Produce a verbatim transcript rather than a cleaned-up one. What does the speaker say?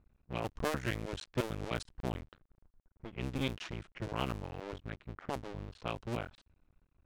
While Pershing was still in West Point, the Indian chief Geronimo was making trouble in the southwest.